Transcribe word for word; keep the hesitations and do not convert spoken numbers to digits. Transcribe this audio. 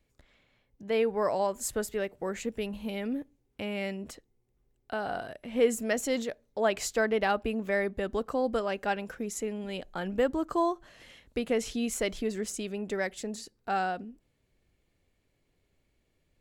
they were all supposed to be, like, worshiping him, and uh, his message, like, started out being very biblical, but, like, got increasingly unbiblical, because he said he was receiving directions, um,